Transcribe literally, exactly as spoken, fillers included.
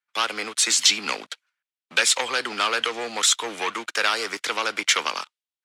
pár minut si zdřímnout, bez ohledu na ledovou mořskou vodu, která je vytrvale bičovala.